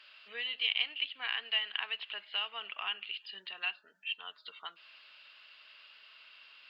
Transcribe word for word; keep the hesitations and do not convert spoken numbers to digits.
Gewöhne dir endlich mal an, deinen Arbeitsplatz sauber und ordentlich zu hinterlassen, schnauzte Franz.